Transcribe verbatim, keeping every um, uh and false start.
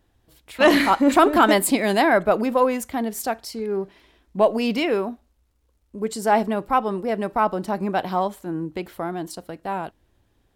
Trump, co- Trump comments here and there, but we've always kind of stuck to what we do, which is I have no problem. We have no problem talking about health and big pharma and stuff like that.